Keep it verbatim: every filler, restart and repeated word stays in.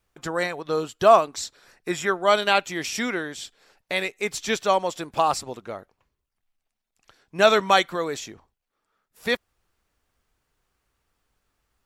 Durant with those dunks is you're running out to your shooters, and it, it's just almost impossible to guard. Another micro issue.